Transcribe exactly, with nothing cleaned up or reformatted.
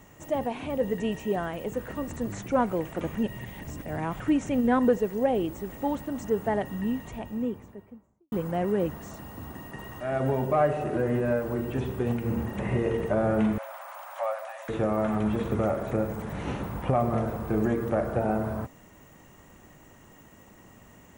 step ahead of the D T I is a constant struggle for the police. There are increasing numbers of raids have forced them to develop new techniques for concealing their rigs. Uh, well, basically, uh, we've just been hit um, by the D T I, and I'm just about to plummet the rig back down.